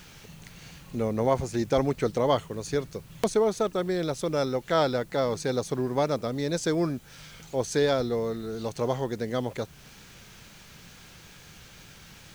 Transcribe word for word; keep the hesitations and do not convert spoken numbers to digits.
No, nos va a facilitar mucho el trabajo, ¿no es cierto? Se va a usar también en la zona local acá, o sea, en la zona urbana también, es según, o sea, lo, los trabajos que tengamos que hacer.